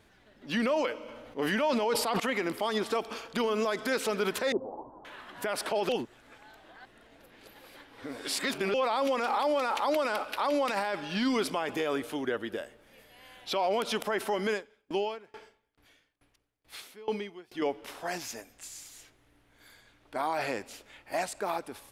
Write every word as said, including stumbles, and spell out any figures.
You know it. Or if you don't know it, stop drinking and find yourself doing like this under the table. That's called. Excuse me, Lord, I want to, I want to, I want to, I want to have you as my daily food every day. So I want you to pray for a minute. Lord, fill me with your presence. Bow our heads. Ask God to